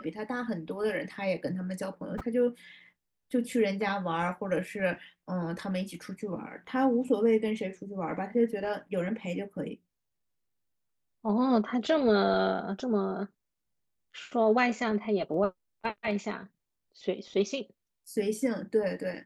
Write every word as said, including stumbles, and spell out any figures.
比他大很多的人，他也跟他们交朋友，他就就去人家玩，或者是嗯，他们一起出去玩，他无所谓跟谁出去玩吧，他就觉得有人陪就可以。哦，他这么这么说外向，他也不外外向，随随性。随性，对对。